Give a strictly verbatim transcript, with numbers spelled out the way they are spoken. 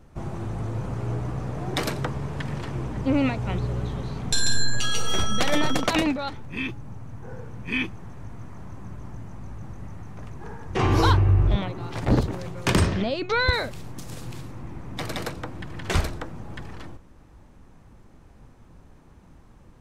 Mm-hmm, my time's delicious. Better not be coming, bro. Ah! Oh my god, I swear, bro. Neighbor!